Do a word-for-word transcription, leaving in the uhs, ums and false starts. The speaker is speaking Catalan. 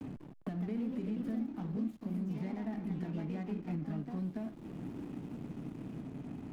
També l'utilitzen alguns com un gènere intermediari entre el conte